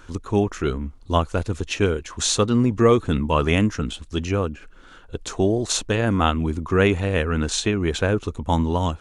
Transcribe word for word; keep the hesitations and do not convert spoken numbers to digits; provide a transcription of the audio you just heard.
The courtroom, like that of a church, was suddenly broken by the entrance of the judge, a tall, spare man with grey hair and a serious outlook upon life.